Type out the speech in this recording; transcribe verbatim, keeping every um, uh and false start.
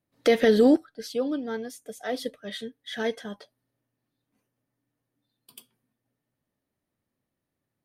Der Versuch des jungen Mannes, das Eis zu brechen, scheitert.